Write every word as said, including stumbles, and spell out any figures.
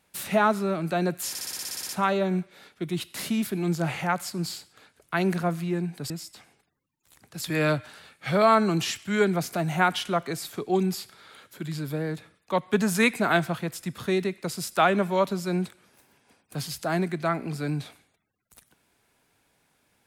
Verse und deine Zeilen wirklich tief in unser Herz uns eingravieren. Das ist, dass wir hören und spüren, was dein Herzschlag ist für uns, für diese Welt. Gott, bitte segne einfach jetzt die Predigt, dass es deine Worte sind, dass es deine Gedanken sind.